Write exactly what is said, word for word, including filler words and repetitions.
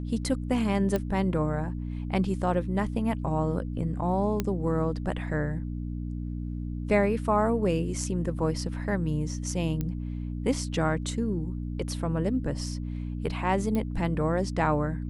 He took the hands of Pandora, and he thought of nothing at all in all the world but her. Very far away seemed the voice of Hermes, saying, "This jar, too, it's from Olympus. It has in it Pandora's dower."